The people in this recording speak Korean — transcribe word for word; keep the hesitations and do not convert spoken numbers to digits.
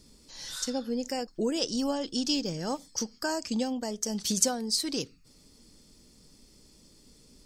제가 보니까 올해 이월 일일에요. 국가균형발전 비전 수립.